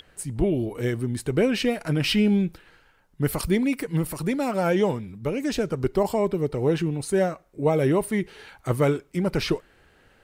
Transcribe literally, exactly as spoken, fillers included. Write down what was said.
ציבור, ומסתבר שאנשים מפחדים, מפחדים מהרעיון. ברגע שאתה בתוך האוטו ואתה רואה שהוא נוסע, וואלה יופי, אבל אם אתה שואל,